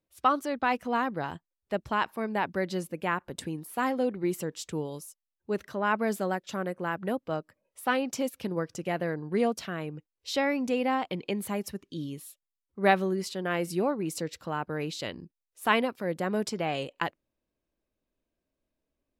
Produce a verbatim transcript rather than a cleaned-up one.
Sponsored by Collabra, the platform that bridges the gap between siloed research tools. With Collabra's electronic lab notebook, scientists can work together in real time, sharing data and insights with ease. Revolutionize your research collaboration. Sign up for a demo today at